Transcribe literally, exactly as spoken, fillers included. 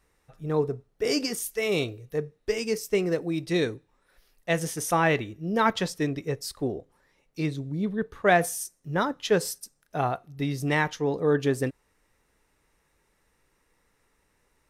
You know, the biggest thing, the biggest thing that we do as a society, not just in the, at school, is we repress not just uh, these natural urges and